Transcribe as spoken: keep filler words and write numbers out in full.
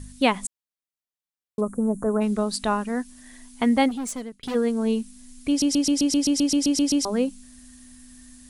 Yes. Looking at the Rainbow's daughter, and then he said appealingly, These, these, these, these, these, these, these, these,